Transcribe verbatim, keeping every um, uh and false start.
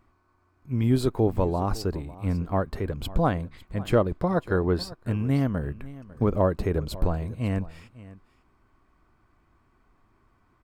musical velocity in Art Tatum's playing, and Charlie Parker was enamored with Art Tatum's playing, and